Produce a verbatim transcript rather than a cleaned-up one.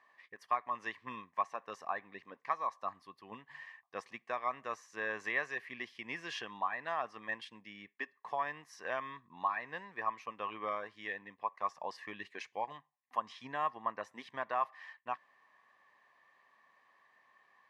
Jetzt fragt man sich, hm, was hat das eigentlich mit Kasachstan zu tun? Das liegt daran, dass äh, sehr, sehr viele chinesische Miner, also Menschen, die Bitcoins ähm, minen, wir haben schon darüber hier in dem Podcast ausführlich gesprochen, von China, wo man das nicht mehr darf, nach